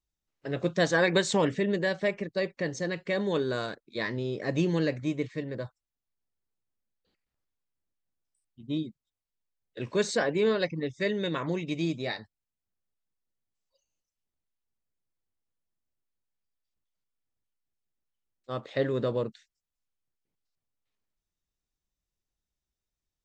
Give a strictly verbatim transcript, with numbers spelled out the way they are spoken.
انا كنت هسألك بس هو الفيلم ده فاكر طيب كان سنة كام، ولا يعني قديم ولا جديد الفيلم ده؟ جديد. القصة قديمة لكن الفيلم معمول جديد يعني. طب حلو ده برضه.